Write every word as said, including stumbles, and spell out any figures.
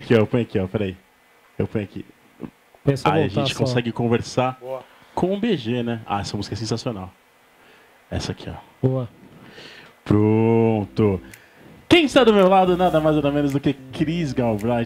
Aqui, ó, põe aqui, ó, peraí. Eu ponho aqui. Aí a gente só consegue conversar Boa. com o B G, né? Ah, essa música é sensacional. Essa aqui, ó. Boa. Pronto. Quem está do meu lado, nada mais nada menos do que Cris Galbraith.